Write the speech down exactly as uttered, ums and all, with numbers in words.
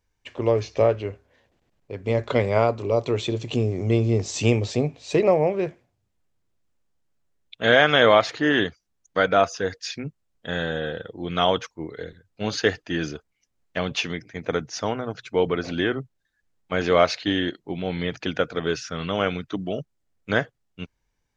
Particular o estádio é bem acanhado lá, a torcida fica em- meio em cima, assim. Sei não, vamos ver. É, né? Eu acho que vai dar certo sim. É, o Náutico, é, com certeza, é um time que tem tradição, né, no futebol brasileiro, mas eu acho que o momento que ele está atravessando não é muito bom, né?